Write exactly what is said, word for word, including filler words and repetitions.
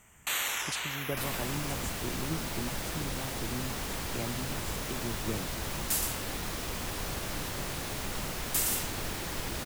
étudie d'abord à l'université Louis de Maximilien et à l'université de Vienne.